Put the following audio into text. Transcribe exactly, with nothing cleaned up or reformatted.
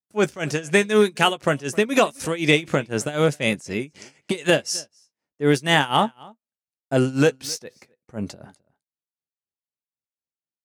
with printers. Then there were color printers. Then we got three D printers. They were fancy. Get this. There is now a lipstick printer.